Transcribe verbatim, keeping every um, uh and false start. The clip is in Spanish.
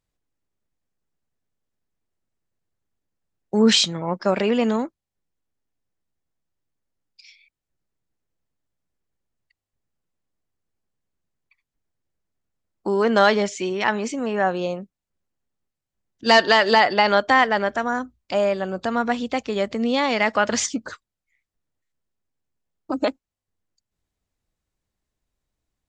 Uy, no, qué horrible, ¿no? Uy, no, yo sí, a mí sí me iba bien. La, la, la, la nota, la nota más, eh, la nota más bajita que yo tenía era cuatro punto cinco.